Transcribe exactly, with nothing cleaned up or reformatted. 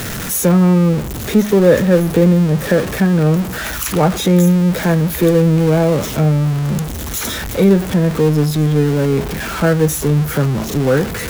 some people that have been in the cut kind of watching, kind of feeling you out. Um, Eight of Pentacles is usually like harvesting from work.